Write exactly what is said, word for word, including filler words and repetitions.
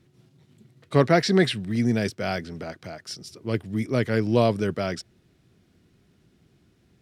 Cotopaxi makes really nice bags and backpacks and stuff. Like, re, like I love their bags.